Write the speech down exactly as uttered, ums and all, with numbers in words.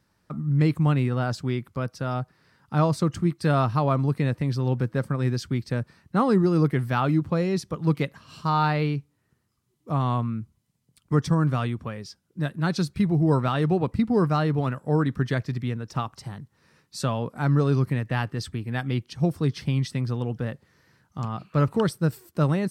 make money last week, but uh, I also tweaked uh, how I'm looking at things a little bit differently this week to not only really look at value plays, but look at high um, return value plays. Not just people who are valuable, but people who are valuable and are already projected to be in the top ten. So I'm really looking at that this week, and that may hopefully change things a little bit. Uh, but of course, the the land